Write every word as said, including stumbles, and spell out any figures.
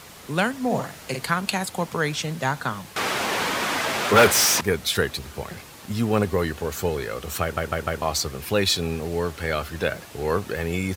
Learn more at Comcast Corporation dot com. Let's get straight to the point. You want to grow your portfolio to fight, fight, fight, fight loss of inflation or pay off your debt or any